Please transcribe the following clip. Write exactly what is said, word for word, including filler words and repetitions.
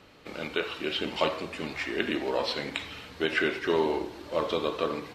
Այնտեղ ես իմ հայտնություն չի էլի, որ ասենք վերջերջո արձադատարն